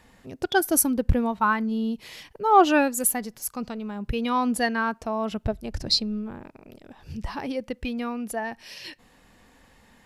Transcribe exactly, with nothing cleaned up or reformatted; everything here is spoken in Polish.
to często są deprymowani, no, że w zasadzie to skąd oni mają pieniądze na to, że pewnie ktoś im nie wiem, daje te pieniądze.